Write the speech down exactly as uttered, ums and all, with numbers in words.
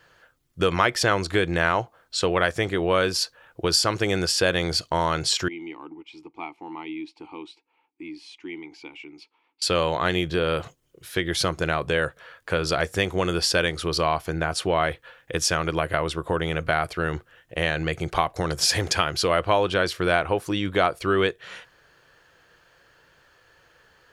The mic sounds good now. So what I think it was, was something in the settings on StreamYard, which is the platform I use to host these streaming sessions. So I need to figure something out there, because I think one of the settings was off, and that's why it sounded like I was recording in a bathroom and making popcorn at the same time. So I apologize for that. Hopefully you got through it.